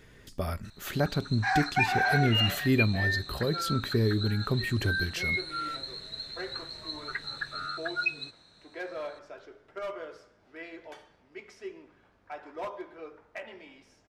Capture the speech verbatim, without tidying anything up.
Baden flatterten dickliche Engel wie Fledermäuse kreuz und quer über den Computerbildschirm.